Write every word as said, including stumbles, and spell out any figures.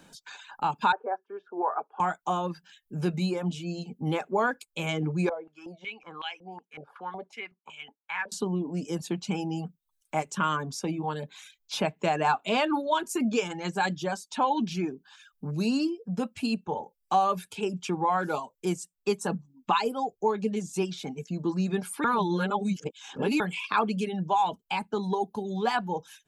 uh, podcasters who are a part of the B M G network, and we are engaging, enlightening, informative, and absolutely entertaining at times. So you want to check that out. And once again, as I just told you, we, the people of Cape Girardeau, it's, it's a vital organization. If you believe in free and how to get involved at the local level,